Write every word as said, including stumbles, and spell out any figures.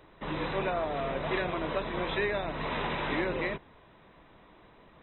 Intentó la tira de manotazo y no llega, y veo que